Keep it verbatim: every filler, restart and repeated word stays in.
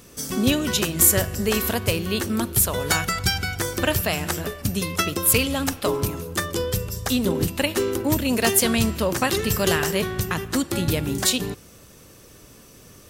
New Jeans dei fratelli Mazzola. Prefer di Pezzella Antonio. Inoltre un ringraziamento particolare a tutti gli amici